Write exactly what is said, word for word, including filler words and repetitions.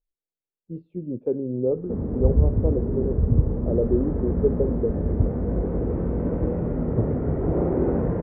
Issu d'une famille noble, il embrassa le monastique à l'abbaye de Felbandem.